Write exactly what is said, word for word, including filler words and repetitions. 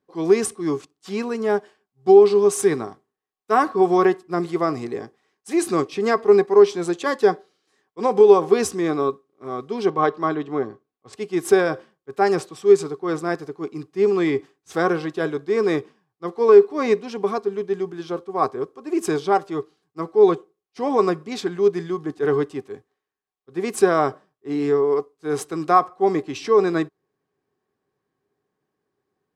колискою втілення Божого Сина. Так говорить нам Євангеліє. Звісно, вчення про непорочне зачаття, воно було висміяно дуже багатьма людьми, оскільки це питання стосується такої, знаєте, такої інтимної сфери життя людини, навколо якої дуже багато людей люблять жартувати. От подивіться з жартів, навколо чого найбільше люди люблять реготіти. Подивіться, і от стендап-коміки, що вони найбільше